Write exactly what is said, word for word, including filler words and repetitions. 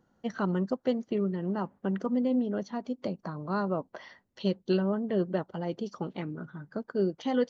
ใช่ค่ะมันก็เป็นฟิลนั้นแบบมันก็ไม่ได้มีรสชาติที่แตกต่างว่าแบบเผ็ดร้อนหรือแบบอะไรที่ของแอมอะค่ะก็คือแค่รส